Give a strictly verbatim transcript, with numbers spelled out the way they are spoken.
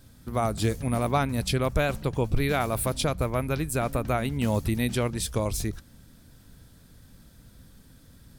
Selvagge, una lavagna a cielo aperto coprirà la facciata vandalizzata da ignoti nei giorni scorsi.